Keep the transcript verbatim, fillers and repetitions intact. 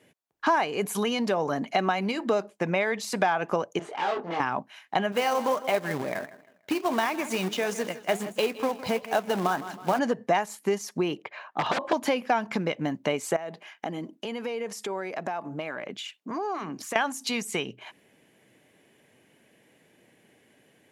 Hi, it's Lian Dolan, and my new book, The Marriage Sabbatical, is out now and available everywhere. People magazine chose it as an April pick of the month, one of the best this week. A hopeful take on commitment, they said, and an innovative story about marriage. Mmm, sounds juicy.